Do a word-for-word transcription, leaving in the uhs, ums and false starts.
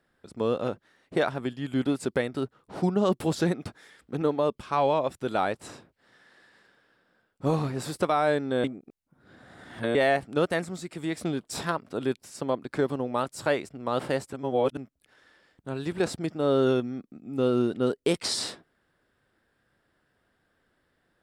måde. Og her har vi lige lyttet til bandet hundrede procent med nummeret Power of the Light. Åh, oh, jeg synes, der var en... Øh, en ja, noget dansemusik kan virke sådan lidt tamt, og lidt som om det kører på nogle meget træ, sådan meget faste, hvor den, når der lige bliver smidt noget, noget, noget X